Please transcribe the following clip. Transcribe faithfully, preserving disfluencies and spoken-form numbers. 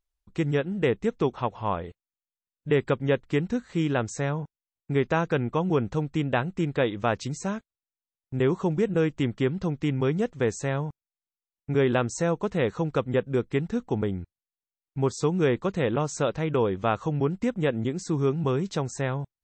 Kiên nhẫn để tiếp tục học hỏi. Để cập nhật kiến thức khi làm ét e o, người ta cần có nguồn thông tin đáng tin cậy và chính xác. Nếu không biết nơi tìm kiếm thông tin mới nhất về ét e o, người làm ét e o có thể không cập nhật được kiến thức của mình. Một số người có thể lo sợ thay đổi và không muốn tiếp nhận những xu hướng mới trong ét e o.